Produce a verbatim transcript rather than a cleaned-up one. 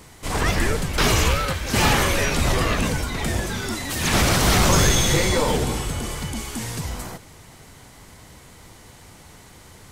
K O.